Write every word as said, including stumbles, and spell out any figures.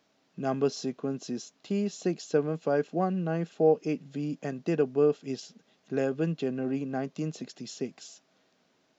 Number Sequence is T six seven five one nine four eight V and date of birth is eleven January nineteen sixty six